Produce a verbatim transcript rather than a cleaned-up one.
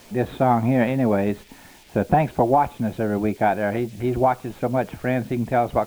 this song here anyways. So thanks for watching us every week out there. He's, he's watching so much, friends. He can tell us what